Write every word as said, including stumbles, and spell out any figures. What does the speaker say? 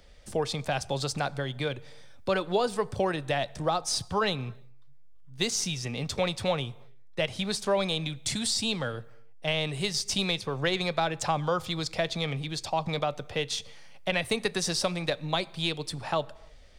Forcing fastballs, just not very good. But it was reported that throughout spring this season in twenty twenty, that he was throwing a new two-seamer, and his teammates were raving about it. Tom Murphy was catching him, and he was talking about the pitch. And I think that this is something that might be able to help